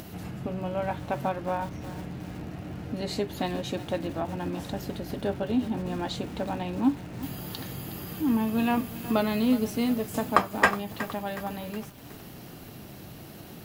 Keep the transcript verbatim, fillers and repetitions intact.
ফুলমূলো রাখতে পারবা। যে শেপ চাই ওই শেপটা দিবা। এখন আমি একটা ছোটো ছোটো করি আমি আমার শেপটা বানাইমো। আমারগুলো বানানি গেছে দেখতে পারবা। আমি একটা একটা করে বানাইলি